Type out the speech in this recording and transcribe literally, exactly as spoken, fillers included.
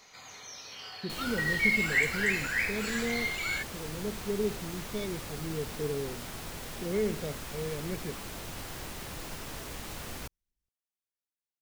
Sí, como no sé si maneja la linterna, pero no me acuerdo si no estaba de salida, pero lo voy a inventar. A ver, a ver si